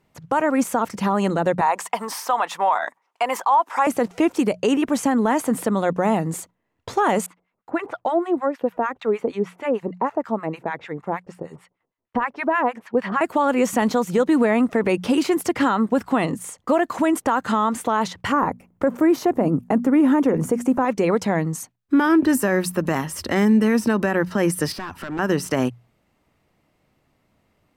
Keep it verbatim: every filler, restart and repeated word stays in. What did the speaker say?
buttery soft Italian leather bags, and so much more. And is all priced at fifty to eighty percent less than similar brands. Plus, Quince only works with factories that use safe and ethical manufacturing practices. Pack your bags with high-quality essentials you'll be wearing for vacations to come with Quince. Go to quince.com slash pack for free shipping and three sixty-five day returns. Mom deserves the best, and there's no better place to shop for Mother's Day